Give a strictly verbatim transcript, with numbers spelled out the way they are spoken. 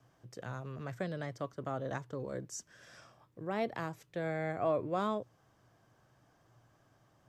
Um, my friend and I talked about it afterwards. Right after, or while